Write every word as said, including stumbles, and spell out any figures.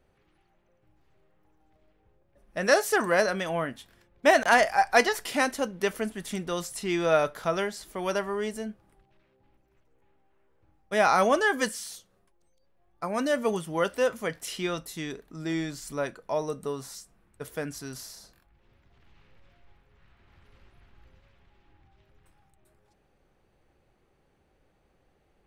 And that's a red, I mean orange. Man, I, I, I just can't tell the difference between those two uh, colors for whatever reason. But yeah, I wonder if it's... I wonder if it was worth it for teal to lose like all of those defenses.